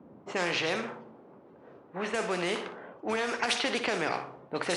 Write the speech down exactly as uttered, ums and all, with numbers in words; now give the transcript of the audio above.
c'est un j'aime, vous abonner ou même acheter des caméras. Donc